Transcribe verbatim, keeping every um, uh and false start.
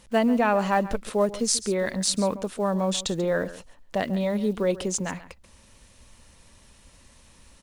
Then Galahad put forth his spear and smote the foremost to the earth, that near he brake his neck.